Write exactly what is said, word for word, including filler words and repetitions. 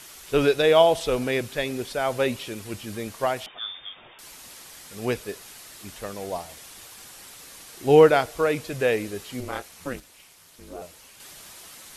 so that they also may obtain the salvation which is in Christ, and with it, eternal life. Lord, I pray today that you might preach to us.